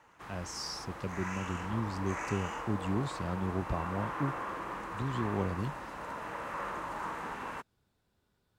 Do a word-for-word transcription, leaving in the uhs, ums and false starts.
à cet abonnement de newsletter audio. C'est un euro par mois ou douze euros à l'année.